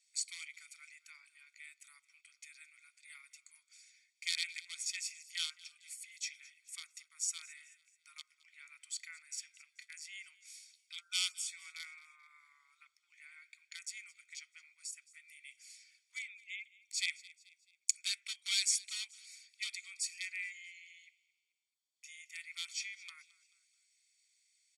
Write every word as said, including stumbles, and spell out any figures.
storica tra l'Italia, che è tra appunto il Tirreno e l'Adriatico, che rende qualsiasi viaggio difficile. Infatti passare dalla Puglia alla Toscana è sempre un casino, dal Lazio alla, alla Puglia è anche un casino perché abbiamo questi Appennini. Quindi, sì, detto questo, io ti consiglierei di, di arrivarci in macchina.